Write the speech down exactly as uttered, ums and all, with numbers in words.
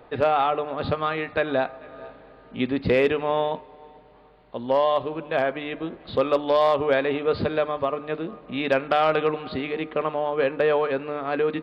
ആള് മോശമായിട്ടല്ല, ഇത് ചേരുമോ? അല്ലാഹുവിൻ്റെ ഹബീബ് സ്വല്ലല്ലാഹു അലൈഹി വസല്ലമ പറഞ്ഞത് ഈ രണ്ടാളുകളും സ്വീകരിക്കണമോ വേണ്ടയോ എന്ന് ആലോചിച്ചു.